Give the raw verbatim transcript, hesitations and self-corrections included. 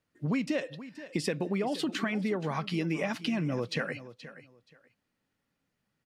We did. We did. He said, but we he also said, trained we also the Iraqi and the Afghan military. military.